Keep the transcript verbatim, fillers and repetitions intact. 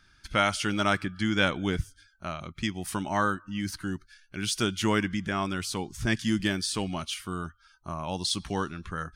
pastor, and then I could do that with uh, people from our youth group. And just a joy to be down there. So thank you again so much for uh, all the support and prayer.